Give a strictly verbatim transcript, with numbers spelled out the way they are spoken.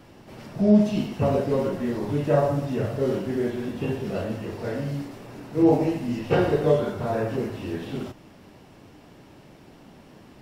估计它的标准变数，追加估计啊，标准这个是一千四百零九块一。如果我们以三个标准差来做解释。